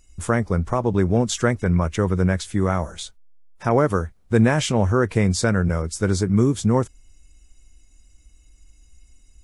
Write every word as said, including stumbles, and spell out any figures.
Franklin probably won't strengthen much over the next few hours. However, the National Hurricane Center notes that as it moves north